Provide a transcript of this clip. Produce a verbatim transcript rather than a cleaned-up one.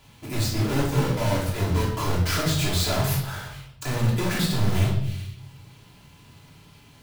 is the author of a book called Trust Yourself, and interestingly,